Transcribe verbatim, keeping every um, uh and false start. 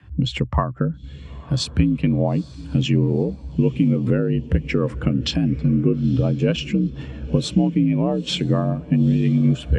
Mister Parker, as pink and white as usual, looking the very picture of content and good digestion, was smoking a large cigar and reading a newspaper.